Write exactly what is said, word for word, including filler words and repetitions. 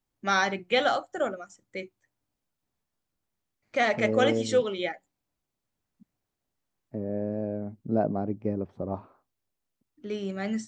مع رجالة اكتر ولا مع ستات؟ ك ككواليتي آه شغل يعني. آه لا، مع رجالة بصراحة. ليه؟ مع ان